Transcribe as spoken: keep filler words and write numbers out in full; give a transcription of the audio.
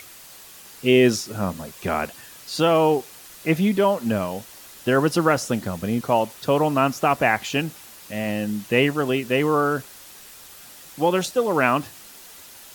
is, oh my God. So if you don't know, there was a wrestling company called Total Nonstop Action, and they really, they were, well, they're still around.